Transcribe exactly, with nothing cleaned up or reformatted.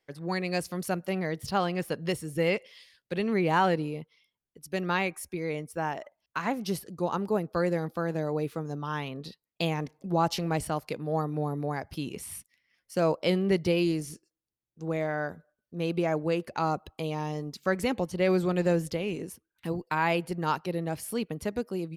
It's warning us from something or it's telling us that this is it. But in reality, it's been my experience that I've just go I'm going further and further away from the mind and watching myself get more and more and more at peace. So in the days where maybe I wake up and, for example, today was one of those days. I, I did not get enough sleep. And typically, if